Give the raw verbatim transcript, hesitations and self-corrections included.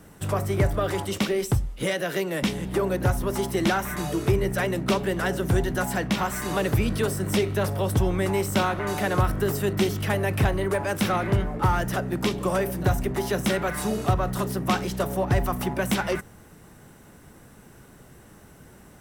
Spaß dir jetzt mal richtig brichst, Herr der Ringe, Junge, das muss ich dir lassen. Du ähnelst einen Goblin, also würde das halt passen. Meine Videos sind sick, das brauchst du mir nicht sagen. Keiner macht es für dich, keiner kann den Rap ertragen. Art hat mir gut geholfen, das geb ich ja selber zu. Aber trotzdem war ich davor einfach viel besser als